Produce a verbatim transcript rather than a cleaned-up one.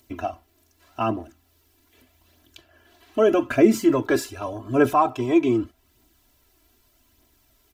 求，阿門。我哋讀啟示錄嘅時候，我哋發現一件